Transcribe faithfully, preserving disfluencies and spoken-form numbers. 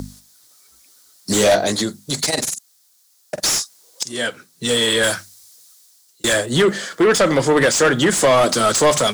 Yeah, and you you can't. Yeah, yeah, yeah, yeah. Yeah, you. We were talking before we got started. You fought uh, twelve times.